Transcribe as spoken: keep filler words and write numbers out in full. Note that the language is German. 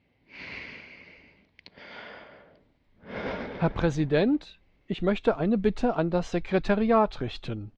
Herr Präsident, ich möchte eine Bitte an das Sekretariat richten.